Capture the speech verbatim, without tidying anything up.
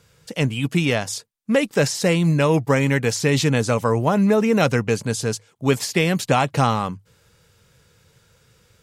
And U P S. Make the same no-brainer decision as over one million other businesses with Stamps dot com.